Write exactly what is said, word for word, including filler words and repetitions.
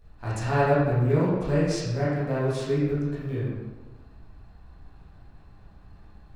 I tied up in the old place and reckoned I would sleep in the canoe.